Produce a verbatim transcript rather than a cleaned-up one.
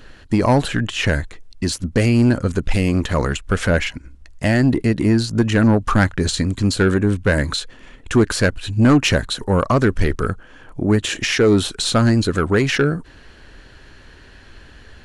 The altered check is the bane of the paying teller's profession, and it is the general practice in conservative banks to accept no checks or other paper which shows signs of erasure